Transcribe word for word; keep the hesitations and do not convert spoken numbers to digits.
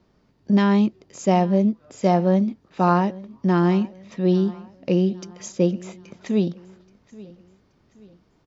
nine seven seven five nine three eight six three.